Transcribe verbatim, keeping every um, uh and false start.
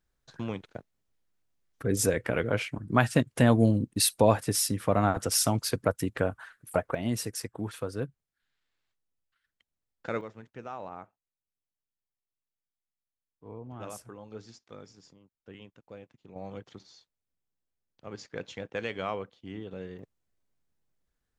Muito, cara. Pois é, cara, eu gosto muito. Mas tem, tem algum esporte, assim, fora a natação, que você pratica com frequência, que você curte fazer? Cara, eu gosto muito de pedalar. Ô, Pedalar massa. por longas distâncias, assim, trinta, quarenta quilômetros. Uma bicicletinha até legal aqui, ela é